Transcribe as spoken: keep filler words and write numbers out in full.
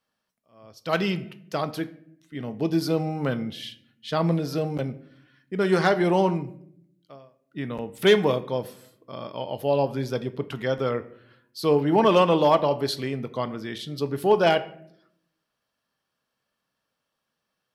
uh, studied tantric, you know, Buddhism and sh- shamanism, and you know, you have your own, uh, you know, framework of uh, of all of these that you put together. So we want to learn a lot, obviously, in the conversation. So before that,